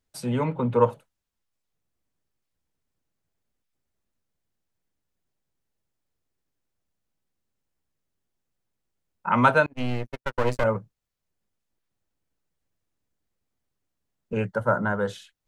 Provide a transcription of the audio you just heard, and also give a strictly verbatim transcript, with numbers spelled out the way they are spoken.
اليوم كنت رحت. عامة دي فكرة كويسة أوي. اتفقنا يا باشا.